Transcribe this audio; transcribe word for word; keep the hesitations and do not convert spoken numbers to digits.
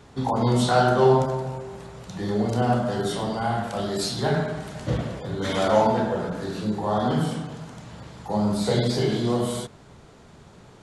con un saldo de una persona fallecida, el varón de cuarenta y cinco años, con seis heridos